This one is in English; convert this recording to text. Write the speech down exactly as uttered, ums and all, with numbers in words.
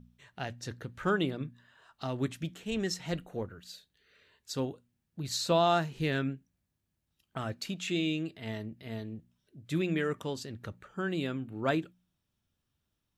uh, to Capernaum, uh, which became his headquarters. So we saw him uh, teaching and and doing miracles in Capernaum right